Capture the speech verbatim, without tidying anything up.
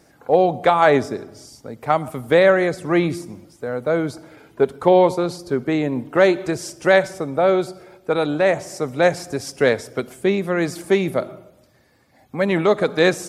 all guises. They come for various reasons. There are those that cause us to be in great distress and those that are less of less distress. But fever is fever. And when you look at this,